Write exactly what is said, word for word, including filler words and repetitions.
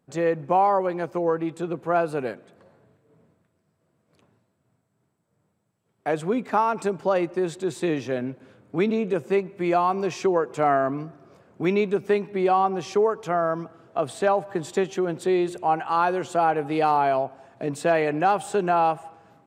borrowing authority to the President. As we contemplate this decision, we need to think beyond the short term. We need to think beyond the short term of self-constituencies on either side of the aisle and say enough's enough.